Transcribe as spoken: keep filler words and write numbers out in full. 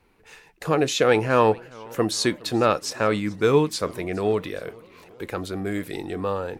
kind of showing how, from soup to nuts, how you build something in audio becomes a movie in your mind.